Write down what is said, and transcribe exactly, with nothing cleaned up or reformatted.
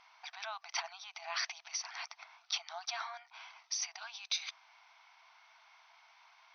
برا به تنه درختی بزند که ناگهان صدای جیغ